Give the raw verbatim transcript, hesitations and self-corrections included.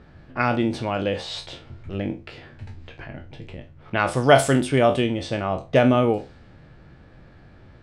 adding to my list, link to parent ticket. Now for reference, we are doing this in our demo.